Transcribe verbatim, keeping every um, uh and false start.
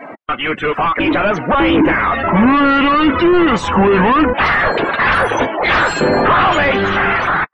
You two fought each other's brains out. Great idea, Squidward. Holy crap!